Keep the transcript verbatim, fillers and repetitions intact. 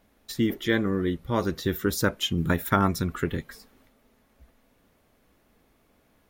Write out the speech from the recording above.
Received generally positive reception by fans and critics.